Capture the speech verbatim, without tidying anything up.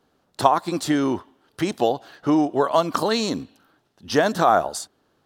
talking to people who were unclean, Gentiles.